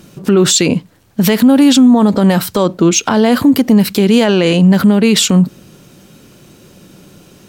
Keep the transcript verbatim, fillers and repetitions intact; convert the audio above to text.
πλούσιοι δεν γνωρίζουν μόνο τον εαυτό τους, αλλά έχουν και την ευκαιρία, λέει, να γνωρίσουν